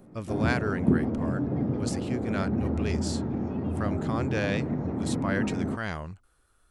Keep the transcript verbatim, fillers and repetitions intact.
Of the latter, in great part, was the Huguenot noblesse, from Condé, who aspired to the crown,